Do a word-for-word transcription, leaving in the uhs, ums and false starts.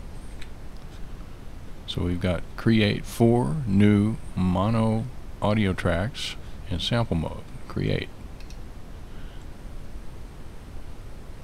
So we've got create four new mono audio tracks in sample mode. Create.